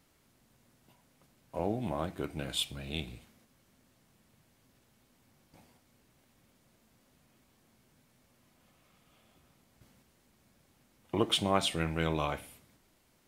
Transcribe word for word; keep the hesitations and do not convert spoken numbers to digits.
Oh my goodness me. Looks nicer in real life.